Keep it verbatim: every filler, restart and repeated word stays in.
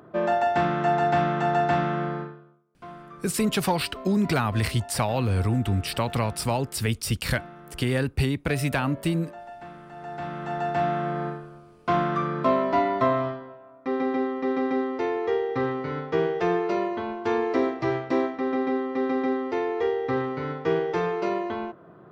Es sind schon fast unglaubliche Zahlen rund um die Stadtratswahl zu Wetzikon. Die G L P-Präsidentin